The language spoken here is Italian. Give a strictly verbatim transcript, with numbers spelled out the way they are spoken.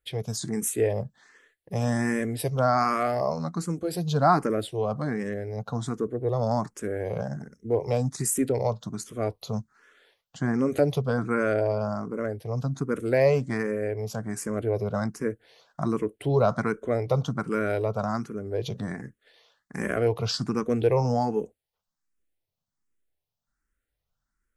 ci mettessero insieme. Eh, mi sembra una cosa un po' esagerata la sua, poi ne ha causato proprio la morte. Boh, mi ha intristito molto questo fatto. Cioè, non tanto per, eh, veramente, non tanto per lei, che mi sa che siamo arrivati veramente alla rottura, però è qua- tanto per la la Tarantola invece che eh, avevo cresciuto da quando ero nuovo.